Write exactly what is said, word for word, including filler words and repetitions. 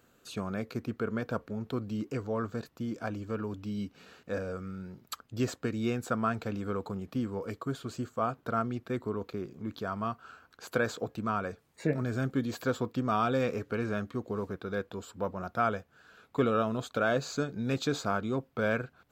che ti permette appunto di evolverti a livello di, ehm, di esperienza, ma anche a livello cognitivo, e questo si fa tramite quello che lui chiama stress ottimale. Sì. Un esempio di stress ottimale è per esempio quello che ti ho detto su Babbo Natale. Quello era uno stress necessario per